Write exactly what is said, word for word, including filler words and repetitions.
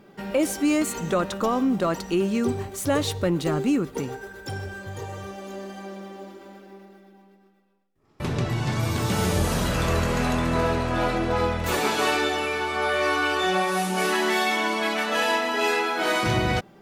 S B S dot com dot A you slash Punjabi उत्ते।